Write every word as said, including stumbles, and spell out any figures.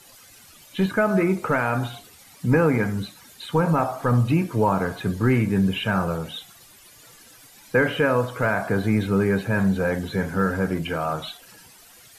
She's come to eat crabs. Millions swim up from deep water to breed in the shallows. Their shells crack as easily as hen's eggs in her heavy jaws.